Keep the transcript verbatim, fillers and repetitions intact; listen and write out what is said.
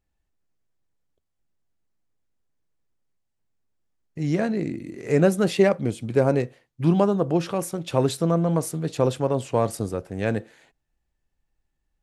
E, Yani en azından şey yapmıyorsun. Bir de hani durmadan da boş kalsan çalıştığını anlamazsın ve çalışmadan soğarsın zaten. Yani